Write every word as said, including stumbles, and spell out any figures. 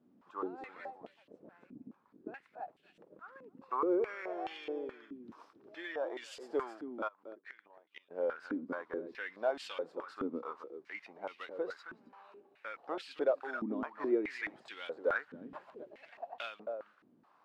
Jordan's Julia is still um, in her sleeping bag and showing no signs whatsoever of, of eating her breakfast. Uh, Bruce has been up all night because he only sleeps two hours a day. Um,